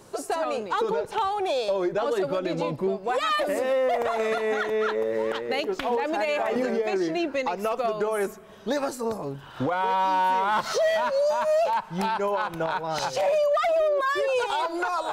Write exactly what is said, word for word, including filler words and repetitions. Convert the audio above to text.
Who's Tony? Tony? Uncle so Tony. Oh, that's oh, what so you call him, Uncle? What yes! Hey. Thank you. Let me know has officially been exposed. I knocked the door and leave us alone. Wow. You know I'm not lying. She, why are you lying? I'm not lying.